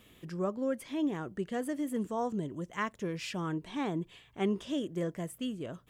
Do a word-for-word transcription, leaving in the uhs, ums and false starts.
The drug lord's hangout because of his involvement with actors Sean Penn and Kate Del Castillo.